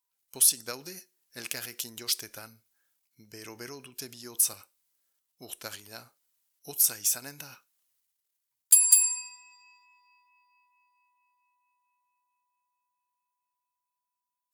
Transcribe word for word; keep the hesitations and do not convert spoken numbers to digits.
Pozik daude, elkarrekin jostetan, bero-bero dute bihotza. Urtarrila, hotza izanen da.